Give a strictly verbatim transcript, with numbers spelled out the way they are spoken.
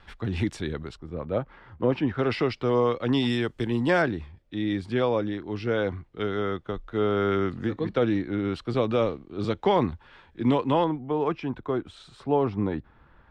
в коллекции, я бы сказал, да. Но очень хорошо, что они ее переняли и сделали уже, э, как э, Виталий э, сказал, да, закон. Но, но он был очень такой сложный.